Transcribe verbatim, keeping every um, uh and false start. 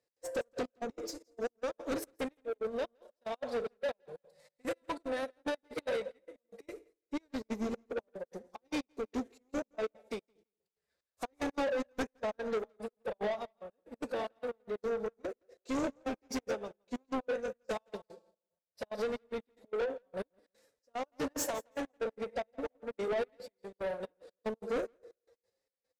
ഒരു സെക്കൻഡിൽ പോകുന്ന ചാർജുകളുടെ അളവ്. ഇത് നമുക്ക് മാത്തമാറ്റിക്കലായിട്ട് നമുക്ക് ഈ ഒരു രീതിയിലേക്ക് പറയാൻ പറ്റും. I equal to Q by T. I എന്ന് പറയുന്നത് കറന്റ് പ്രവാഹമാണ്. ഇത് കാണാൻ വേണ്ടിയിട്ട് നമുക്ക് ക്യൂ ബൈ ടി ചെയ്താൽ മതി. ക്യൂ എന്ന് പറയുന്നത് ചാർജ്, ചാർജിന് കൂളോം ആണ്. ചാർജിന് സമയം അല്ലെങ്കിൽ ടൈം കൊണ്ട് ഡിവൈഡ് ചെയ്യുമ്പോഴാണ് നമുക്ക്